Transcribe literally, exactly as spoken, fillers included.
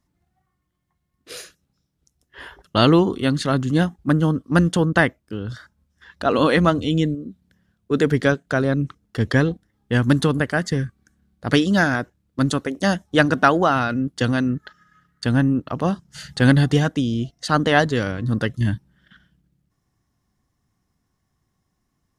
Lalu yang selanjutnya mencontek. Kalau emang ingin U T B K kalian gagal, ya mencontek aja. Tapi ingat, menconteknya yang ketahuan, jangan jangan apa? Jangan hati-hati, santai aja nyonteknya.